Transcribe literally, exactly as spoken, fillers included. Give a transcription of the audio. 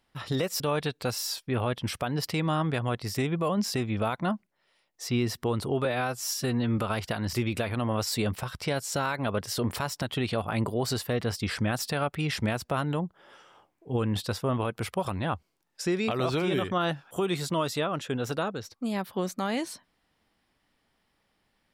Letztes bedeutet, dass wir heute ein spannendes Thema haben. Wir haben heute die Silvi bei uns, Silvi Wagner. Sie ist bei uns Oberärztin im Bereich der Anästhesie. Silvi gleich auch nochmal was zu ihrem Fachtierarzt sagen, aber das umfasst natürlich auch ein großes Feld, das ist die Schmerztherapie, Schmerzbehandlung. Und das wollen wir heute besprechen, ja. Silvi, Hallo, auch Silvi. Dir nochmal fröhliches neues Jahr und schön, dass du da bist. Ja, frohes Neues.